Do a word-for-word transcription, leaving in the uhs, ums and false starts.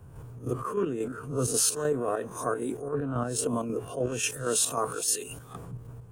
The Kulig was a sleigh ride party organized among the Polish aristocracy.